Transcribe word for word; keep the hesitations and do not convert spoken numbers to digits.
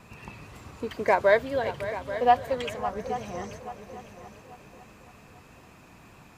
You can grab wherever you like, but that's the reason why we do the hand.